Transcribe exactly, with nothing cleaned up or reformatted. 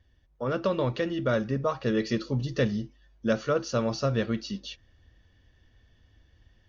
En attendant qu'Hannibal débarque avec ses troupes d'Italie, la flotte s'avança vers Utique.